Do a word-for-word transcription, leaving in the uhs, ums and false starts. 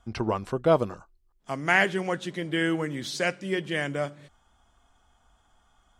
to run for governor. Imagine what you can do when you set the agenda.